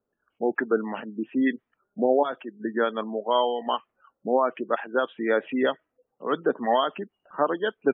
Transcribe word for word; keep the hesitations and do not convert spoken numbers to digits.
موكب المهندسين، مواكب لجان المقاومة، مواكب أحزاب سياسية، عدة مواكب خرجت